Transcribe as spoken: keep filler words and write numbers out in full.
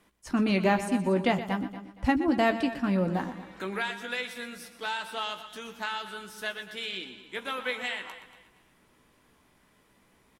Congratulations, class of two thousand seventeen. Give them a big hand.